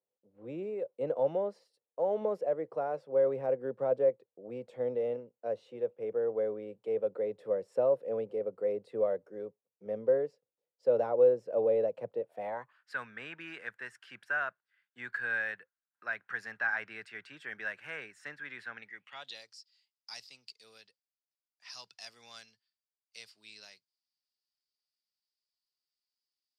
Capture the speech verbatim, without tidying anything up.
we in almost almost every class where we had a group project, we turned in a sheet of paper where we gave a grade to ourselves and we gave a grade to our group members. So that was a way that kept it fair. So maybe if this keeps up, you could like present that idea to your teacher and be like, hey, since we do so many group projects, I think it would help everyone if we like